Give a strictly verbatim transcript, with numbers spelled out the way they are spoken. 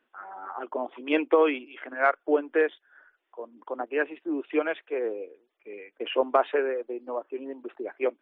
a, al conocimiento y, y generar puentes con, con aquellas instituciones que, que, que son base de, de innovación y de investigación.